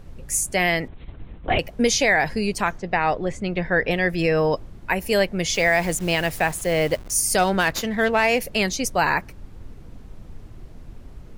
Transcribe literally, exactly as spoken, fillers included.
extent, like Meshera, who you talked about, listening to her interview, I feel like Meshera has manifested so much in her life, and she's Black.